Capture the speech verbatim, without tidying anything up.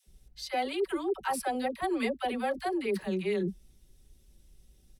शैलीक रूप आ संगठन में परिवर्तन देखल गेल।